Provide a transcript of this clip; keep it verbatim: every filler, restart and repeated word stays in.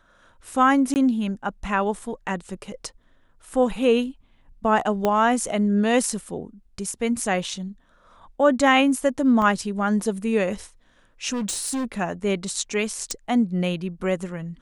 finds in him a powerful advocate, for he, by a wise and merciful dispensation, ordains that the mighty ones of the earth should succour their distressed and needy brethren.